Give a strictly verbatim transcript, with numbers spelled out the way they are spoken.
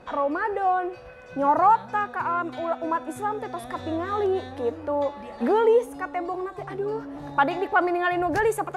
Ramadan nyorota ka umat Islam teh tos katingali gitu. Geulis ka tembongna teh aduh, padik dik pami ningali nu geulis